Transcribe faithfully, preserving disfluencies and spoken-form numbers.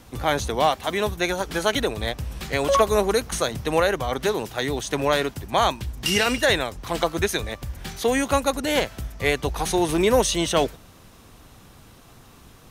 に関しては旅の出先でもね、えー、お近くのフレックスさん行ってもらえればある程度の対応をしてもらえるって、まあディーラーみたいな感覚ですよね。そういう感覚で、えーと仮装済みの新車を